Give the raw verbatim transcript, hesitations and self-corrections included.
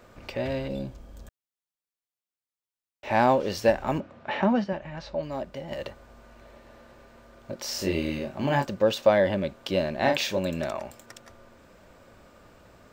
Okay. How is that? I'm. How is that asshole not dead? Let's see. I'm gonna have to burst fire him again. Actually, no.